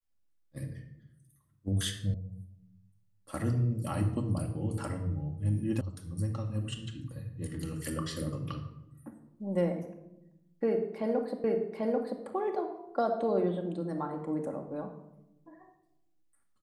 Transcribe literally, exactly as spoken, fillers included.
네네. 혹시 뭐 다른 아이폰 말고 다른 뭐 휴대폰 같은 거 생각해 보신 적 있나요? 예를 들어 갤럭시라던가. 네. 그 갤럭시, 그 갤럭시 폴더가 또 요즘 눈에 많이 보이더라고요.